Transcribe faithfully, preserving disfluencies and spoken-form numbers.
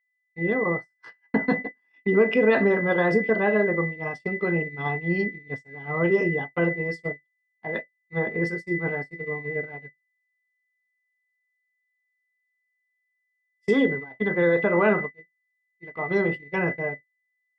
Mira vos. Igual que ra me me resulta rara la combinación con el maní y la zanahoria, y aparte de eso, a ver, me eso sí me resulta como medio raro. Sí, me imagino que debe estar bueno, porque la comida mexicana está